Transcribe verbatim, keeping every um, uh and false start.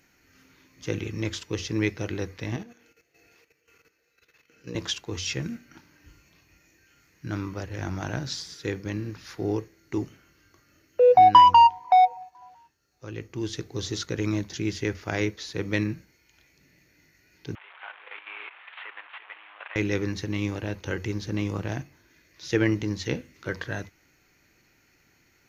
चलिए next question भी कर लेते हैं। नेक्स्ट क्वेश्चन नंबर है हमारा सेवन फोर टू नाइन। पहले टू से कोशिश करेंगे, थ्री से फाइव, सेवन तो इलेवन से नहीं हो रहा है, थर्टीन से नहीं हो रहा है, सेवनटीन से कट रहा है।